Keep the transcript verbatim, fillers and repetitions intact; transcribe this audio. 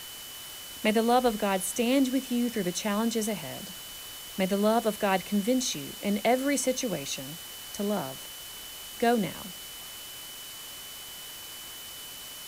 May the love of God stand with you through the challenges ahead. May the love of God convince you in every situation to love. Go now.